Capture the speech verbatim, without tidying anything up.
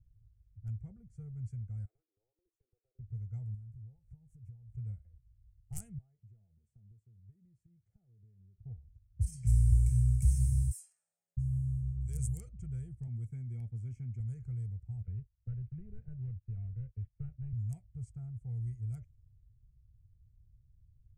And public servants in Guyana, normally sympathetic to the government, walked off the job today. I'm Mike Jarvis, and this is B B C Caribbean Report. There's word today from within the opposition Jamaica Labour Party that its leader, Edward Seaga, is threatening not to stand for re-election.